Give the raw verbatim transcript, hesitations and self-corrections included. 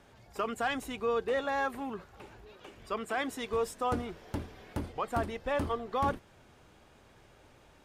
Sometimes he go day level, sometimes he go stony, but I depend on God.